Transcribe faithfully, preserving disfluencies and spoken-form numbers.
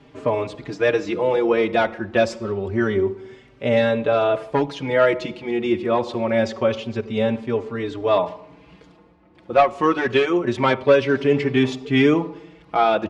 phones, because that is the only way Doctor Dessler will hear you. And uh, folks from the R I T community, if you also want to ask questions at the end, feel free as well. Without further ado, it is my pleasure to introduce to you uh, the